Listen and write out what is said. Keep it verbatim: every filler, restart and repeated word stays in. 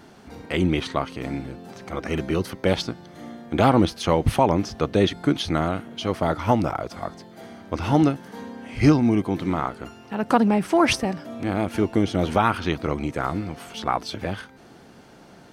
Eén misslagje en het kan het hele beeld verpesten. En daarom is het zo opvallend dat deze kunstenaar zo vaak handen uithakt. Want handen, heel moeilijk om te maken. Ja, dat kan ik mij voorstellen. Ja, veel kunstenaars wagen zich er ook niet aan of ze laten ze weg.